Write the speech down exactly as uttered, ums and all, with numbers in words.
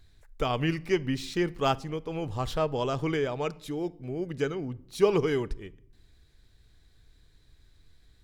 তামিলকে বিশ্বের প্রাচীনতম ভাষা বলা হলে আমার চোখ মুখ যেন উজ্জ্বল হয়ে ওঠে।